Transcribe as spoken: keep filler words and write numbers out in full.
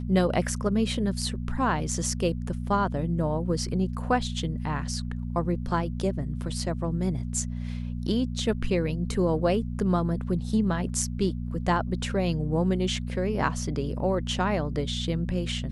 No exclamation of surprise escaped the father, nor was any question asked or reply given for several minutes, each appearing to await the moment when he might speak without betraying womanish curiosity or childish impatience.